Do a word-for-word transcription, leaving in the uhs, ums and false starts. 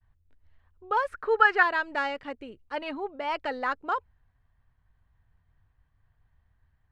બસ ખૂબ જ આરામદાયક હતી અને હું બે કલાકમાં